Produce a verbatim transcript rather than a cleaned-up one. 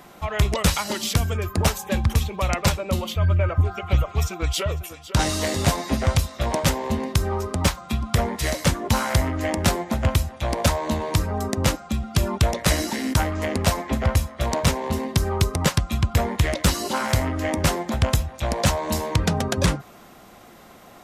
Harder and work, I heard shoving is worse than pushing, but I'd rather know a shovel than a pussy, cause a pussy's a jerk. I can't go without the home. Don't you? I can't go without the home. I can't go without the home. Don't you? I can't go without the home.